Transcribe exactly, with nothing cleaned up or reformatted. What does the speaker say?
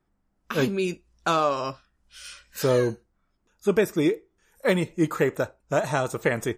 Like, I mean, oh. So, so basically, any crepe that, that has a fancy